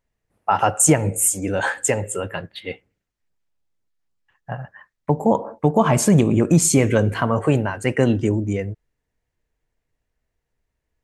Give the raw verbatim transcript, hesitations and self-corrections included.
把它降级了，这样子的感觉。啊，不过不过还是有有一些人他们会拿这个榴莲